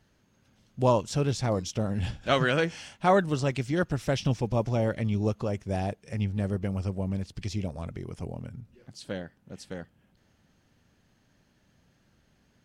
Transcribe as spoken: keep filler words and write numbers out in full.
Well, so does Howard Stern. Oh, really? Howard was like, if you're a professional football player and you look like that and you've never been with a woman, it's because you don't want to be with a woman. That's fair. That's fair.